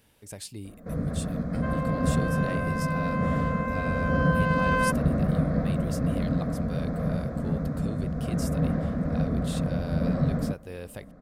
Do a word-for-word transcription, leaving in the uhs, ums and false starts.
It's actually, in which um, you come on the show today, is uh, uh, in light of a study that you made recently here in Luxembourg uh, called the COVID Kids Study, uh, which uh, looks at the effect